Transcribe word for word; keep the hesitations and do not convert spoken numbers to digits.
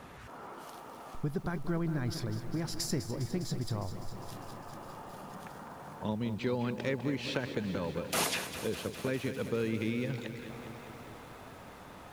With the bag growing nicely, we ask Sid what he thinks of it all. I'm enjoying every second of it. It's a pleasure to be here.